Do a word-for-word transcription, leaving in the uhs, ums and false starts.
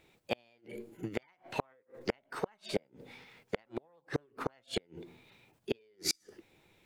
And that part, that question, that moral code question is